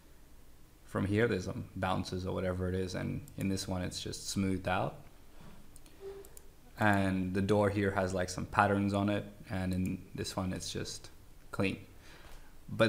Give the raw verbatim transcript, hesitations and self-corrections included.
from here there's some bounces or whatever it is, and in this one it's just smoothed out. And the door here has like some patterns on it, and in this one it's just clean. But